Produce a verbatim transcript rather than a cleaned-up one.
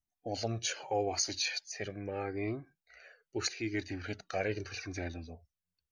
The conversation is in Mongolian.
Уламж хов асаж Цэрмаагийн бүрслэхийгээр тэврэхэд гарыг нь түлхэн зайлуулав.